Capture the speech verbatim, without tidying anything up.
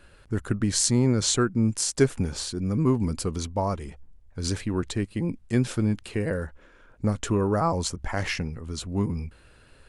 There could be seen a certain stiffness in the movements of his body, as if he were taking infinite care not to arouse the passion of his wound.